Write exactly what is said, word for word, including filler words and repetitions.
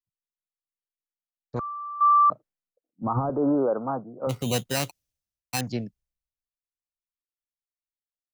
महादेवी वर्मा जी और सुभद्रा जी